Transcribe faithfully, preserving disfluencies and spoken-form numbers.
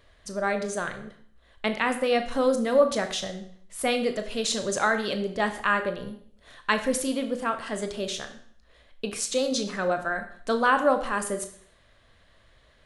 is what I designed, and as they opposed no objection, saying that the patient was already in the death agony, I proceeded without hesitation, exchanging, however, the lateral passage